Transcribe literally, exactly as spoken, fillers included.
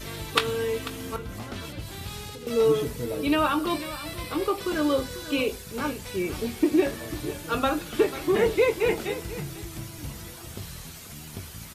You know what? I'm gonna I'm gonna put a little skit, not a skit. I'm about to put a